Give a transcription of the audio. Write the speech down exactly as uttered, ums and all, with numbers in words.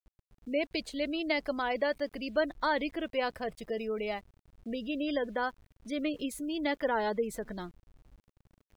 में पिछले म्हीनै कमाए दा तकरीबन हर इक रपेआ खर्च करी ओड़ेआ ऐ। मिगी निं लगदा जे में इस म्हीनै कराया देई सकनां।